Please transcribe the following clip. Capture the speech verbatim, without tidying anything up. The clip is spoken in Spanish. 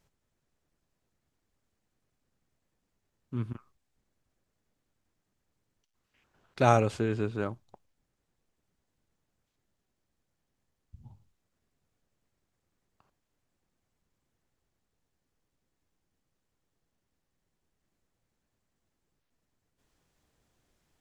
Ujú. Claro, sí, sí, sí.